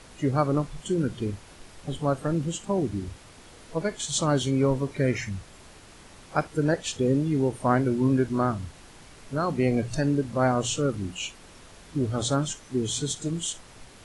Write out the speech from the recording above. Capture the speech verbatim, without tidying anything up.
you have an opportunity, as my friend has told you, of exercising your vocation. At the next inn you will find a wounded man, now being attended by our servants, who has asked the assistance